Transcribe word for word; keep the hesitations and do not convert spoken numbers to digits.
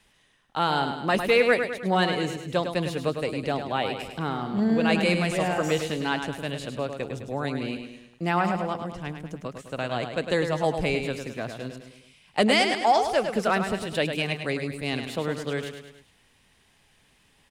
Um, my favorite one is don't finish a book that you don't like. Um, mm, when I gave myself yes. permission not to finish a book that was boring me, now I have a lot more time for the books that I like, but there's a whole page of suggestions. And then also, because I'm such a gigantic raving fan of children's literature,